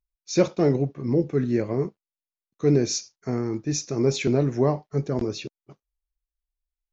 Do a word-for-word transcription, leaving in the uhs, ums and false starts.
Certains groupes montpelliérains connaissent un destin national voire international.